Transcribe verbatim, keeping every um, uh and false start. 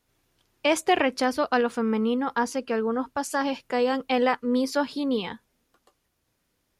Este rechazo a lo femenino hace que algunos pasajes caigan en la misoginia.